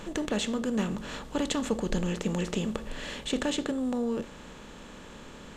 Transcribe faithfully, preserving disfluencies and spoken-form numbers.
întâmpla și mă gândeam, oare ce am făcut în ultimul timp? Și ca și când mă